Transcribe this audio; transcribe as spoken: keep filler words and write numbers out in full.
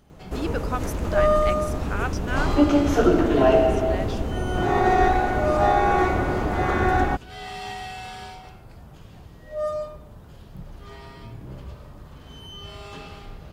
Wie bekommst du deinen Ex-Partner? Bitte zurückbleiben. Slash.